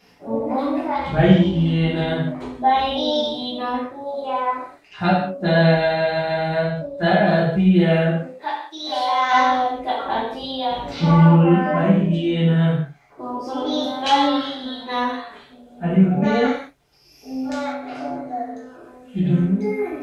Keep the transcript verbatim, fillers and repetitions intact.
بين بين حتى تأتي البينة البينة